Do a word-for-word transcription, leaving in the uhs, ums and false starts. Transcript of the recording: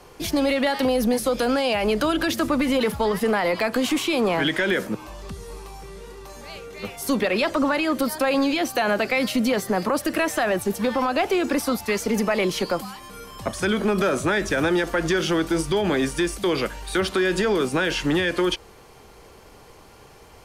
С личными ребятами из Миннесоты Ней они только что победили в полуфинале. Как ощущения? Великолепно. Супер. Я поговорила тут с твоей невестой, она такая чудесная, просто красавица. Тебе помогает ее присутствие среди болельщиков? Абсолютно да. Знаете, она меня поддерживает из дома и здесь тоже. Все, что я делаю, знаешь, меня это очень...